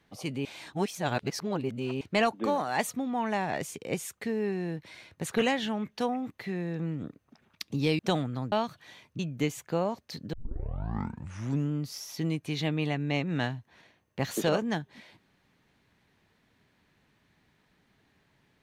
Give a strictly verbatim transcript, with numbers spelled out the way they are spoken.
C'est des, oui, ça rappelle ce qu'on les des. Mais alors, quand, à ce moment-là, est-ce que, parce que là, j'entends que il y a eu tant d'encore, guide d'escorte, vous, ce n'était jamais la même personne.